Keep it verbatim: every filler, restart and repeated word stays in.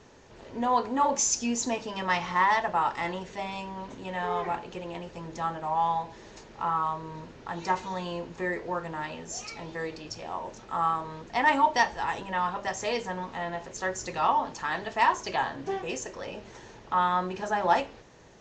no no excuse making in my head about anything, you know, about getting anything done at all. Um, I'm definitely very organized and very detailed. Um, and I hope that, you know, I hope that stays, and, and if it starts to go, time to fast again, basically. Um, because I like